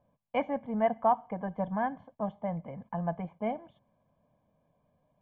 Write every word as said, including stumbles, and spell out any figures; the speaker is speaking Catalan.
És el primer cop que dos germans ostenten, al mateix temps,